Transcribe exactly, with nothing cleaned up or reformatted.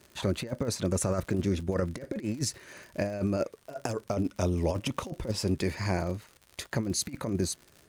chairperson of the South African Jewish Board of Deputies, um, a, a, a logical person to have to come and speak on this